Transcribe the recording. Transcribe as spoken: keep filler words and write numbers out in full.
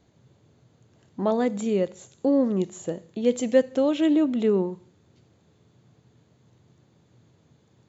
молодец умница я тебя тоже люблю